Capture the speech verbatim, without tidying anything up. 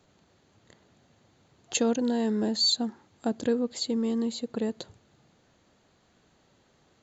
черная месса отрывок семейный секрет